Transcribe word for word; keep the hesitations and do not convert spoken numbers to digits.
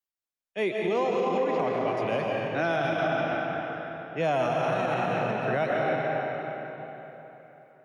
Hey, Will, what are we talking about today? Uh, yeah, I, I forgot.